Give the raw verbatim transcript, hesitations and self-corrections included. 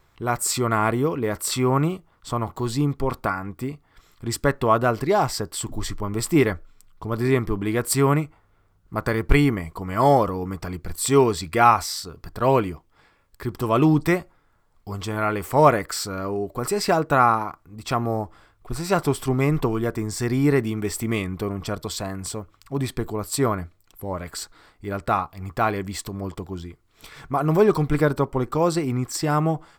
l'azionario, le azioni sono così importanti rispetto ad altri asset su cui si può investire, come ad esempio obbligazioni, materie prime come oro, metalli preziosi, gas, petrolio, criptovalute o in generale forex o qualsiasi altra, diciamo, qualsiasi altro strumento vogliate inserire di investimento in un certo senso o di speculazione. Forex in realtà in Italia è visto molto così. Ma non voglio complicare troppo le cose, iniziamo